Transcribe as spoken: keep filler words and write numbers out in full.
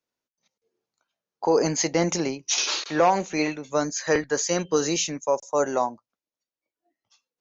Coincidentally, Longfield once held the same position for furlong.